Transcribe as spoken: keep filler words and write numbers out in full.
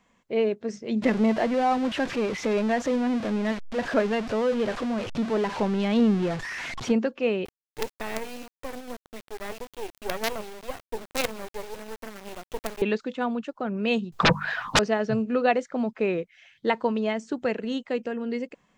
eh, pues internet ha ayudado mucho a que se venga esa imagen también a la cabeza de todo y era como de, tipo la comida india. Siento que hay términos culturales de que si vas a la India, te enfermas de alguna u otra manera, que también lo he escuchado mucho con México. O sea, son lugares como que la comida es súper rica y todo el mundo dice que